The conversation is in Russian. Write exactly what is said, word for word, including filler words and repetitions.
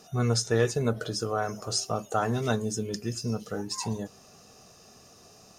Мы настоятельно призываем посла Танина незамедлительно провести некоторые...